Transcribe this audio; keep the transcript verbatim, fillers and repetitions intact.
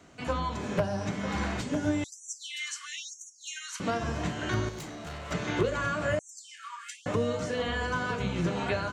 Come back. Do you smile? But I read books and I've even got